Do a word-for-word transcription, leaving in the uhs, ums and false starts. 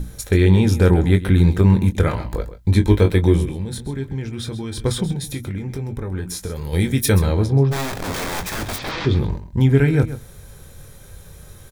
Состояние здоровья Клинтон и Трампа. Депутаты Госдумы спорят между собой о способности Клинтон управлять страной, ведь она, возможно, невероятна.